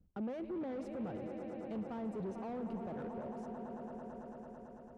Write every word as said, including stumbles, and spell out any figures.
A man who marries for money and finds it is all in Confederate bills.